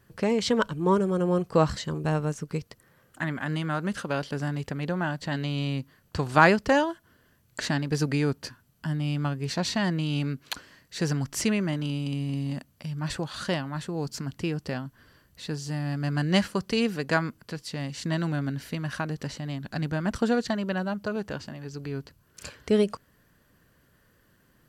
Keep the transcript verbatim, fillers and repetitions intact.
אוקיי? יש שם המון המון המון כוח שם באהבה זוגית. אני, אני מאוד מתחברת לזה, אני תמיד אומרת שאני טובה יותר כשאני בזוגיות. אני מרגישה שאני, שזה מוציא ממני משהו אחר, משהו עוצמתי יותר, שזה ממנף אותי, וגם, את יודעת, ששנינו ממנפים אחד את השני. אני באמת חושבת שאני בן אדם טוב יותר כשאני בזוגיות. תראי,